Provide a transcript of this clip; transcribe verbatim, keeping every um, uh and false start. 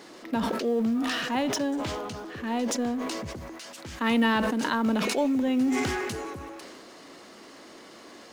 nach oben, halte, halte, einatmen, Arme nach oben bringen,